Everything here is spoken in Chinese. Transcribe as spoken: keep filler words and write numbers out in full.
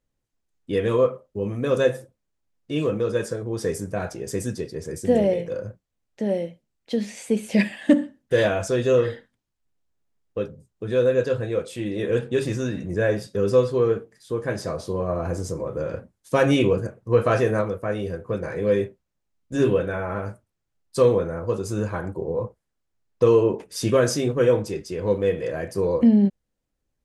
也没有我们没有在英文没有在称呼谁是大姐，谁是姐姐，谁是妹妹对的。对，就是 sister。对啊，所以就我我觉得那个就很有趣，尤尤其是你在有时候说说看小说啊还是什么的翻译，我会发现他们翻译很困难，因为日文啊、中文啊，或者是韩国都习惯性会用姐姐或妹妹来做嗯